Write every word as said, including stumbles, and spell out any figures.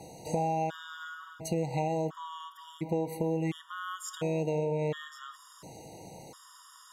Try to help people fully master the way.